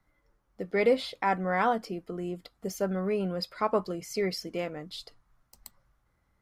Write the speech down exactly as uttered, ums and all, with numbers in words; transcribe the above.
The British Admiralty believed the submarine was probably seriously damaged.